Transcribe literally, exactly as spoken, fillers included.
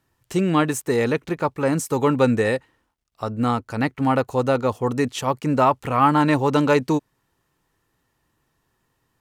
Thing ಮಾಡಿಸ್ದೇ electric appliances ತಗೊಂಡ್ಬಂದೆ, ಅದ್ನ connect ಮಾಡಕ್ ಹೋದಾಗ ಹೊಡ್ದಿದ್ ಷಾಕಿಂದ ಪ್ರಾಣನೇ ಹೋದಂಗಾಯ್ತು.